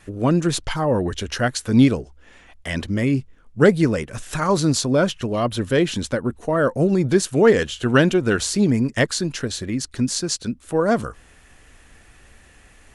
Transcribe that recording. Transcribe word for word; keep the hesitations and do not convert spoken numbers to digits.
wondrous power which attracts the needle, and may regulate a thousand celestial observations that require only this voyage to render their seeming eccentricities consistent forever.